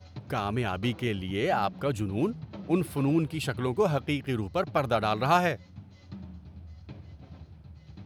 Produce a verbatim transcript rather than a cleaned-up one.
कामयाबी के लिए आपका जुनून उन फ़नून की शक्लों को हकीकी रूप पर पर्दा डाल रहा है।